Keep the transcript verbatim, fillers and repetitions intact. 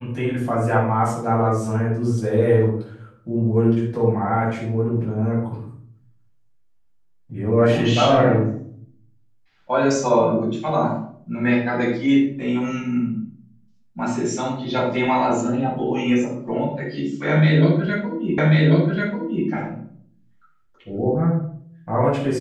Não tem ele fazer a massa da lasanha do zero, o molho de tomate, o molho branco. E eu achei da Puxa, hora. olha só, eu vou te falar. No mercado aqui tem um, uma seção que já tem uma lasanha bolonhesa pronta, que foi a melhor que eu já comi, a melhor que eu já comi, cara. Porra, aonde que é